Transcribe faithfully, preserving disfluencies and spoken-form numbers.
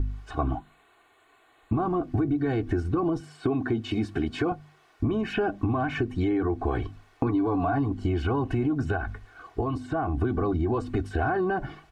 слону. Мама выбегает из дома с сумкой через плечо. Миша машет ей рукой. У него маленький желтый рюкзак. Он сам выбрал его специально